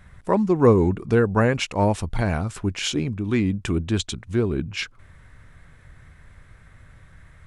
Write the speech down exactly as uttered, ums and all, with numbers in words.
From the road there branched off a path which seemed to lead to a distant village.